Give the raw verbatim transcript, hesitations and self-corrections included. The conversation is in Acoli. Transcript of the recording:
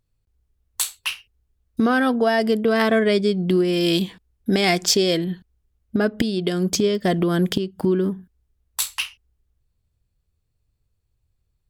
Mon ogwa gidwaro rec i dwe me acel ma pii dong tye ka dwon ki i kulu.